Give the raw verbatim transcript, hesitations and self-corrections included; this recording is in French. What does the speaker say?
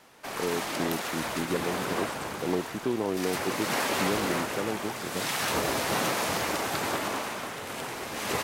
Euh, qui, est, qui, qui est également guitariste. On est plutôt dans une côté qui est mais flamenco, c'est ça?